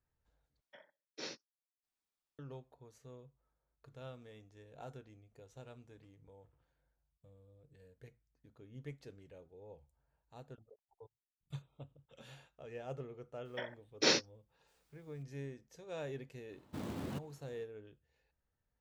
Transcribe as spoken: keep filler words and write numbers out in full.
그걸 놓고서 그 다음에 이제 아들이니까 사람들이 뭐 어, 예, 백, 그 이백 점이라고 아들 놓고 아, 예, 아들 놓고 딸 놓은 것보다 뭐 그리고 이제 제가 이렇게 한국 사회를